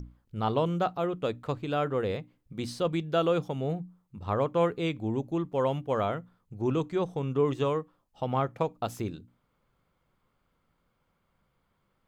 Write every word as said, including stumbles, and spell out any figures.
নালন্দা আৰু তক্ষশিলাৰ দৰে বিশ্ববিদ্যালয়সমূহ ভাৰতৰ এই গুৰুকুল পৰম্পৰাৰ গোলকীয় সৌন্দৰ্যৰ সমাৰ্থক আছিল।